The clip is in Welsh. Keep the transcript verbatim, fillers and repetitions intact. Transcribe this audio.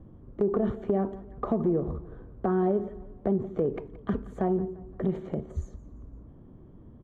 Bywgraffiad, cofiwch, Baedd, Benthyg, Atsain, Griffiths.